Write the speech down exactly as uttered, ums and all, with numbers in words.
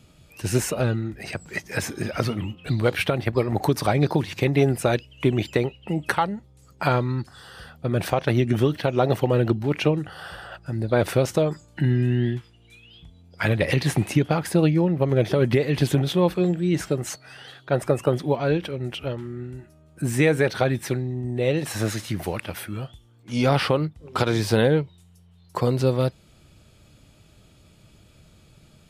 Das ist, ähm, ich habe, also im, im Webstand, ich habe gerade mal kurz reingeguckt, ich kenne den, seitdem ich denken kann, ähm, weil mein Vater hier gewirkt hat, lange vor meiner Geburt schon. Ähm, der war ja Förster. Mh, einer der ältesten Tierparks der Region, war mir gar nicht klar, der älteste in Düsseldorf irgendwie, ist ganz, ganz, ganz, ganz uralt und ähm, sehr, sehr traditionell. Ist das das richtige Wort dafür? Ja, schon. Traditionell, konservativ.